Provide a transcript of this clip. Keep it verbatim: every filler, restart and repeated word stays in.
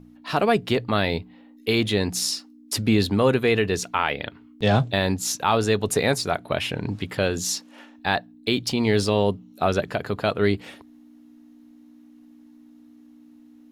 how do I get my agents to be as motivated as I am? Yeah. And I was able to answer that question because at eighteen years old, I was at Cutco Cutlery.